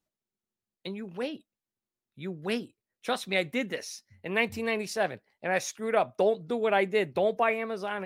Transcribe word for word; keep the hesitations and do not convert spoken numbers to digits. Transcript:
And you wait. You wait. Trust me, I did this in nineteen ninety-seven, and I screwed up. Don't do what I did. Don't buy Amazon